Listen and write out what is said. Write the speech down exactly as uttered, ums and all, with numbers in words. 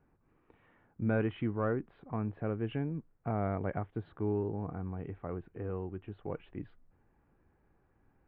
murder she wrote on television, uh, like after school, and like if I was ill, would just watch these